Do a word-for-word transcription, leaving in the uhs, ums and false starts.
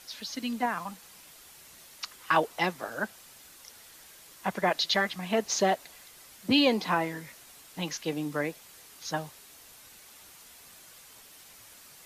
It's for sitting down. However, I forgot to charge my headset the entire Thanksgiving break, so